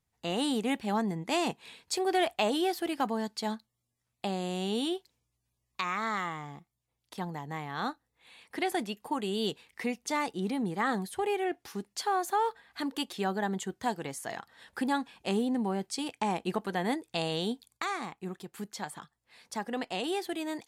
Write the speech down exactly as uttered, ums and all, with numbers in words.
A를 배웠는데 친구들 A의 소리가 뭐였죠? A, 아. 기억나나요? 그래서 니콜이 글자 이름이랑 소리를 붙여서 함께 기억을 하면 좋다 그랬어요. 그냥 A는 뭐였지? 에 이것보다는 A, 아 이렇게 붙여서. 자, 그러면 A의 소리는